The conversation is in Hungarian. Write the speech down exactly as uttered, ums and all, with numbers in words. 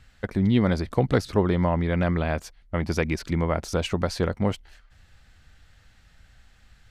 Nyilván ez egy komplex probléma, amire nem lehet, amit az egész klímaváltozásról beszélek most,